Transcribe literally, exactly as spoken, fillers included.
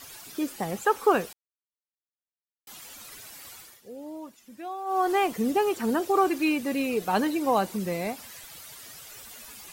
T스타일 서클. 오, 주변에 굉장히 장난꾸러기들이 많으신 것 같은데.